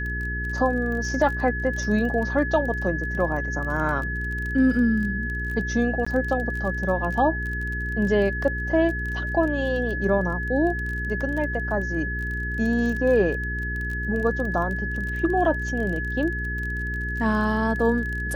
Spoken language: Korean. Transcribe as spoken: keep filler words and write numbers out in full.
처음 시작할 때 주인공 설정부터 이제 들어가야 되잖아. 음, 음. 주인공 설정부터 들어가서 이제 끝에 사건이 일어나고 이제 끝날 때까지 이게 뭔가 좀 나한테 좀 휘몰아치는 느낌? 아, 너무